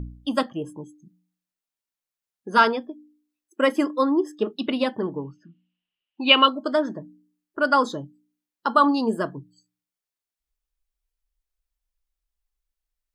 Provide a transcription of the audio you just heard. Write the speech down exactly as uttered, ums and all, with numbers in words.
из окрестностей. «Заняты?» – спросил он низким и приятным голосом. «Я могу подождать. Продолжайте. Обо мне не забудьте».